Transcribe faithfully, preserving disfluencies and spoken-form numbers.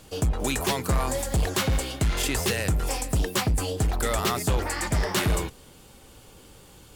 weak one call. She said, girl, I'm so